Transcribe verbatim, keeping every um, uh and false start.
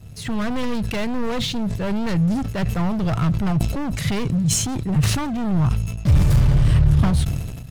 L'administration américaine, Washington dit attendre un plan concret d'ici la fin du mois. France